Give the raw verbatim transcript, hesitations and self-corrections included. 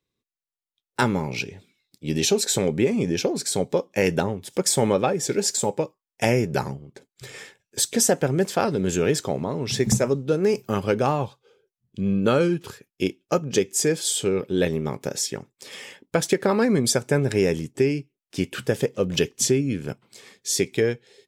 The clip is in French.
à manger. Il y a des choses qui sont bien et des choses qui sont pas aidantes. C'est pas qu'elles sont mauvaises, c'est juste qu'elles sont pas aidantes. Ce que ça permet de faire, de mesurer ce qu'on mange, c'est que ça va te donner un regard neutre et objectif sur l'alimentation. Parce qu'il y a quand même une certaine réalité qui est tout à fait objective, c'est que